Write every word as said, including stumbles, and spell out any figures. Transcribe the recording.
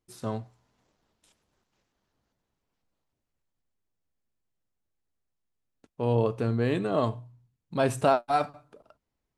são. Oh, também não. Mas tá.